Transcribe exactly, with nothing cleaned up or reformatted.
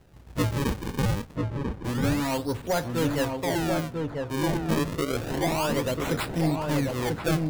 Now, reflectors are reflectors are moving to the side about sixteen feet.